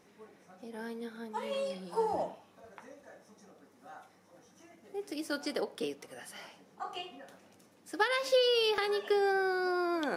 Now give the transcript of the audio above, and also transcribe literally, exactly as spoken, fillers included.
偉いなハニー。で次そっちで オーケー 言ってください。オーケー。素晴らしいハニーくん。